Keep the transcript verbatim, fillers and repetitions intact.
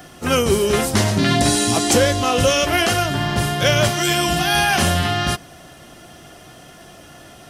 blues. I take my loving everywhere.